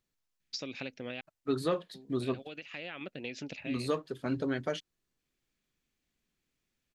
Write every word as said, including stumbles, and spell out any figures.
توصل لحاله اجتماعيه. بالظبط بالظبط هو دي الحياه عامه، هي سنه الحياه يعني. بالظبط. فانت ما ينفعش